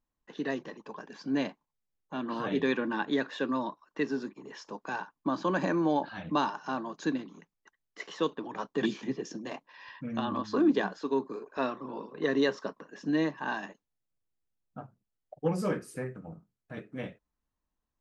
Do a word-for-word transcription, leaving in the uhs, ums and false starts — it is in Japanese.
開いたりとかですね、あの、はい、いろいろな役所の手続きですとか、まあ、その辺も、はい、まあ、あの常に付き添ってもらってるんでですね、あのそういう意味じゃすごくあのやりやすかったですね。はい。あ、心強いですね。でもはいね、